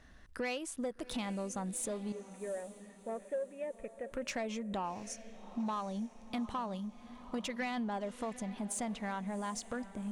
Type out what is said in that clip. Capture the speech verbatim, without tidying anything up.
Grace lit the candles on Sylvia's bureau, while Sylvia picked up her treasured dolls, Molly and Polly, which her grandmother Fulton had sent her on her last birthday.